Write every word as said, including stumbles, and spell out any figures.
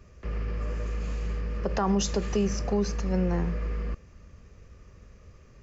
потому что ты искусственная